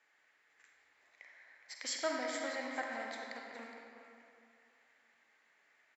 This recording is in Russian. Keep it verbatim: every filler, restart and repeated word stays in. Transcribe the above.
Спасибо большое за информацию такую.